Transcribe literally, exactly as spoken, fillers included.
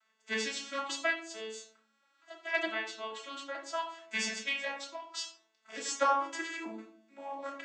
This is from Spencer's. The bed of Xbox from Spencer. This is his Xbox. It's starting to feel more like